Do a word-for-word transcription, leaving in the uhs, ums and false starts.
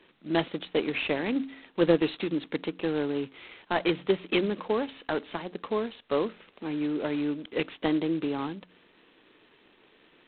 message that you're sharing with other students particularly. Uh, is this in the course, outside the course, both? Are you, are you extending beyond?